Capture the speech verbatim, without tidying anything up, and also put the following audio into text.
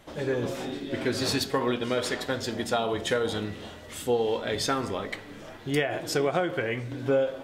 It is. Because this is probably the most expensive guitar we've chosen for a Sounds Like. Yeah, so we're hoping that